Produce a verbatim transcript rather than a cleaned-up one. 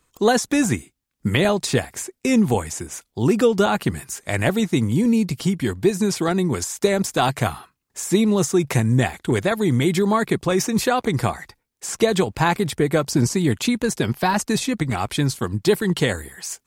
less busy. Mail checks, invoices, legal documents, and everything you need to keep your business running with Stamps dot com. Seamlessly connect with every major marketplace and shopping cart. Schedule package pickups and see your cheapest and fastest shipping options from different carriers.